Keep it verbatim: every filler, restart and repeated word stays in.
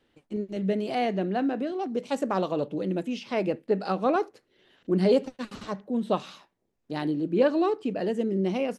ان البني ادم لما بيغلط بيتحاسب على غلطه، وان مفيش حاجه بتبقى غلط ونهايتها هتكون صح. يعني اللي بيغلط يبقى لازم النهايه